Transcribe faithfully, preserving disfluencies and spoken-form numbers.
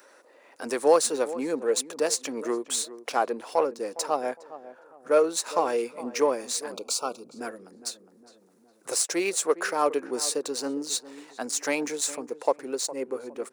and the voices of numerous pedestrian groups clad in holiday attire rose high in joyous and excited merriment. The streets were crowded with citizens and strangers from the populous neighborhood of